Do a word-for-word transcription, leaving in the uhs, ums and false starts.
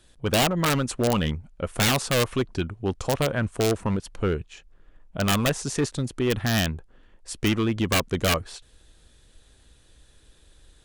Without a moment's warning, a fowl so afflicted will totter and fall from its perch, and unless assistance be at hand, speedily give up the ghost.